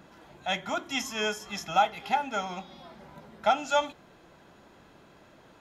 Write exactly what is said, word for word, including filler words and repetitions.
A good disease is like a candle. Consume